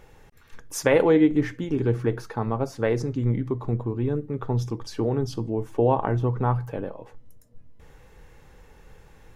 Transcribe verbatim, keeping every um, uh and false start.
Zweiäugige Spiegelreflexkameras weisen gegenüber konkurrierenden Konstruktionen sowohl Vor- als auch Nachteile auf.